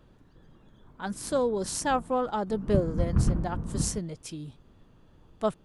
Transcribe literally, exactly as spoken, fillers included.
and so were several other buildings in that vicinity.